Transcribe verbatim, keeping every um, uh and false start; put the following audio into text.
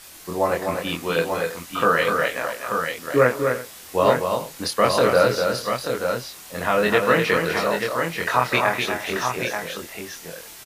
would want to compete with Keurig right now. Keurig right, right, right. Well, right. well, Nespresso well, does. does. Nespresso does. And how do they differentiate themselves? Coffee actually tastes good. Coffee actually tastes good.